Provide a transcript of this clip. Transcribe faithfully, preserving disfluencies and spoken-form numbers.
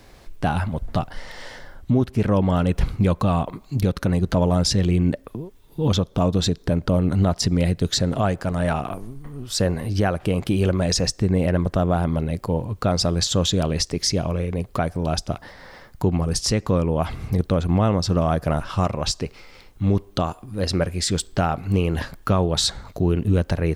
tämä, mutta muutkin romaanit, joka, jotka niinku tavallaan Selin osoittautui sitten tuon natsimiehityksen aikana ja sen jälkeenkin ilmeisesti niin enemmän tai vähemmän niinku kansallissosialistiksi ja oli niinku kaikenlaista kummallista sekoilua niinku toisen maailmansodan aikana harrasti, mutta esimerkiksi just tämä niin kauas kuin yötä